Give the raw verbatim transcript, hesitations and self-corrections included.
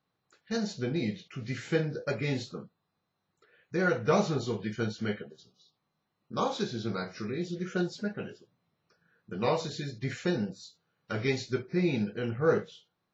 hence the need to defend against them. There are dozens of defense mechanisms. Narcissism actually is a defense mechanism. The narcissist defends against the pain and hurt